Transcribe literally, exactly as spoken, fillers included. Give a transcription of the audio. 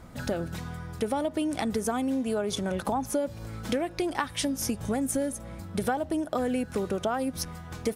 developing and designing the original concept, directing action sequences, developing early prototypes,